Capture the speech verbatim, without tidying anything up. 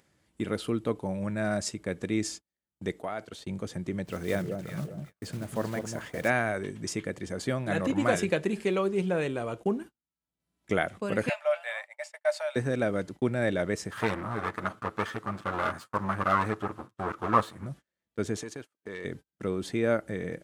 y resulto con una cicatriz de cuatro o cinco centímetros de diámetro, ¿no? Es una forma exagerada de, de cicatrización anormal. ¿La típica cicatriz queloide es la de la vacuna? Claro. Por, por ejemplo, ejemplo, en este caso es de la vacuna de la B C G, ¿no? De que nos protege contra las formas graves de tuberculosis, ¿no? Entonces, esa es eh, producida eh,